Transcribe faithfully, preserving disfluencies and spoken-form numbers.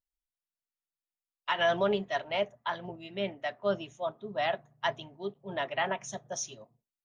En el món Internet, el moviment de codi font obert ha tingut una gran acceptació.